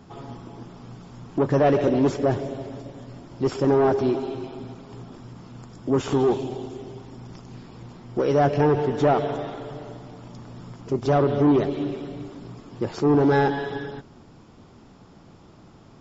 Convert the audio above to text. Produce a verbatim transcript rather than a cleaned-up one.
وكذلك بالنسبة للسنوات والشهور. وإذا كان التجار تجار الدنيا يحصون ما